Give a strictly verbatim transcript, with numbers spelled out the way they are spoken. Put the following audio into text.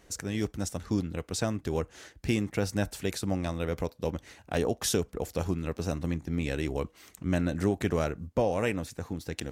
Den är ju upp nästan hundra procent i år. Pinterest, Netflix och många andra vi har pratat om är ju också upp ofta hundra procent om inte mer i år. Men Roku då är bara inom citationstecken upp